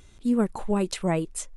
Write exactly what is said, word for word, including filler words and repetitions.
You are quite right.